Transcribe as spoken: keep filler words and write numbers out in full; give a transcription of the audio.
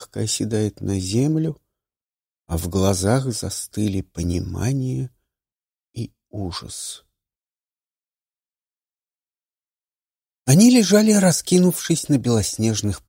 мягко оседает на землю, а в глазах застыли понимание и ужас. Они лежали, раскинувшись на белоснежных